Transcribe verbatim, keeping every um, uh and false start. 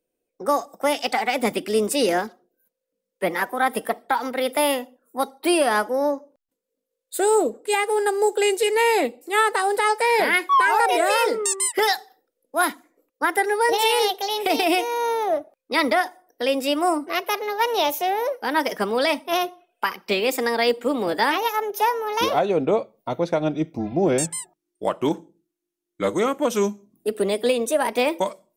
Nggo kowe etok-etoke dadi kelinci ya. Ben aku ora dikethok mrite. Wedi aku. Su, ki aku nemu kelincine. Nya tak uncalke. Tangkap ya. Wah, matur nuwun, Cil. Kelinci. Nya, Nduk, kelincimu. Matur nuwun ya, Su. Kono gek gemulih. Eh, Pak Dewe seneng karo ibumu ta? Ayo Om Jo mulai. Ya, ayo, Nduk. Aku wis kangen ibumu ya. Waduh. Lah kuwi apa, Su? Ibune kelinci, Pak De. Kok